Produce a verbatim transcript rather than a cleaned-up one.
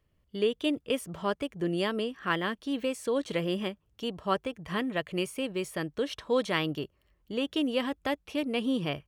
लेकिन इस भौतिक दुनिया में हालांकि वे सोच रहे हैं कि भौतिक धन रखने से वे संतुष्ट हो जाएंगे, लेकिन यह तथ्य नहीं है।